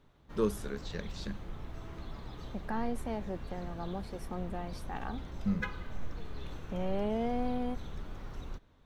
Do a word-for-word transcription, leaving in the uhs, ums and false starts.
どうする千秋ちゃん。世界政府っていうのがもし存在したら、うん、えー